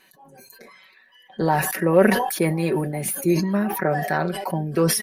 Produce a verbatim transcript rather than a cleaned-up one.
La flor tiene un estigma frontal con dos